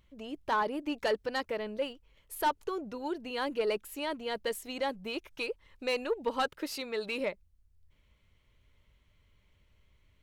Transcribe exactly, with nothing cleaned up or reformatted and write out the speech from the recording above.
ਦੀ ਤਾਰੇ ਦੀ ਕਲਪਨਾ ਕਰਨ ਲਈ ਸਭ ਤੋਂ ਦੂਰ ਦੀਆਂ ਗਲੈਕਸੀਆਂ ਦੀਆਂ ਤਸਵੀਰਾਂ ਦੇਖ ਕੇ ਮੈਨੂੰ ਬਹੁਤ ਖੁਸ਼ੀ ਮਿਲਦੀ ਹੈ।